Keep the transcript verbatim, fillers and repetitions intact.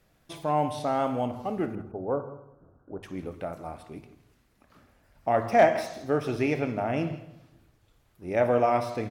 from Psalm one hundred four, which we looked at last week. Our text, verses eight and nine, the everlasting